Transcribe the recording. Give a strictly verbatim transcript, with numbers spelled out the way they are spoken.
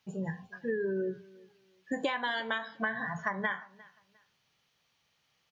จริงอ่ะคือคือแกมามามาหาฉันน่ะ